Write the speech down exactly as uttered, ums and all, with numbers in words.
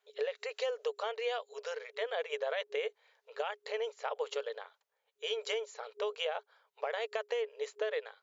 Electrical ᱫᱚᱠᱟᱱ ᱨᱮᱭᱟᱜ ᱩᱫᱷᱟᱹᱨ return ᱟᱹᱨᱤ ᱫᱟᱨᱟᱭᱛᱮ ᱜᱟᱨᱰ ᱴᱷᱮᱱᱤᱧ ᱥᱟᱵ ᱦᱚᱪᱚ ᱞᱮᱱᱟ ᱾ ᱤᱧ ᱡᱮᱧ ᱥᱟᱱᱛᱚ ᱜᱮᱭᱟ ᱵᱟᱲᱟᱭ ᱠᱟᱛᱮ ᱱᱤᱥᱛᱟᱹᱨ ᱮᱱᱟ ᱾